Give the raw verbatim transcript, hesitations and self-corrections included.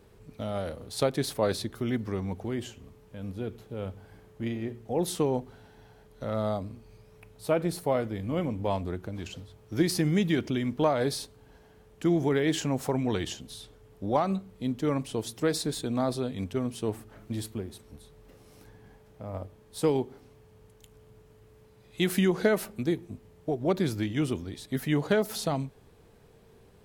uh, satisfies equilibrium equation, and that uh, we also um, satisfy the Neumann boundary conditions. This immediately implies two variational formulations, one in terms of stresses, another in terms of displacements. Uh, so if you have the, what is the use of this? If you have some